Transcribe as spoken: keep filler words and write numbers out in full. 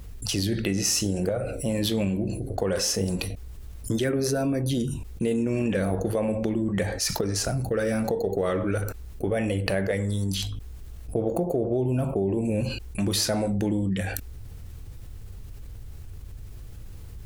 kizudde zisinga enzungu okukola ssente. Njalu z'amagi n'ennunda okuva mu buluuda sikozesa nkola ya nkoko kwalula kuba neetaaga nnyingi. Obukoko obw'olunaku olumu mbussa mu buluuda.